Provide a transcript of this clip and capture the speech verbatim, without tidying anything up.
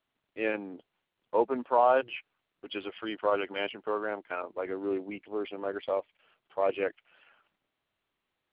in OpenProj, which is a free project management program, kind of like a really weak version of Microsoft Project.